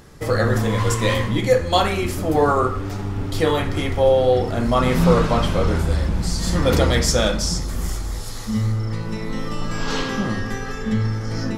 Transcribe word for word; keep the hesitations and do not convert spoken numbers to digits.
For everything in this game. You get money for killing people and money for a bunch of other things that don't make sense.